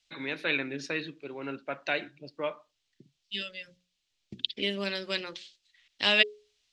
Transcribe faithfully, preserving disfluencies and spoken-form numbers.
comida tailandesa es súper buena, el pad thai, ¿lo has probado? Sí, obvio. Y es bueno, es bueno. A ver.